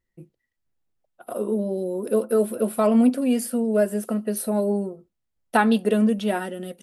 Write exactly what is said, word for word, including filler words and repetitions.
O, eu, eu, eu falo muito isso, às vezes, quando o pessoal tá migrando de área, né?